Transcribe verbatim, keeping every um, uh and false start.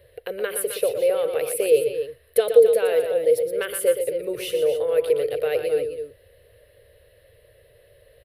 a massive shot in the arm by saying, double down on this massive emotional argument about, you know,